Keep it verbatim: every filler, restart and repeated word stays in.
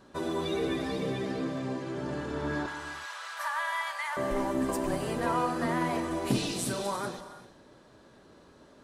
It's playing all night. He's the one.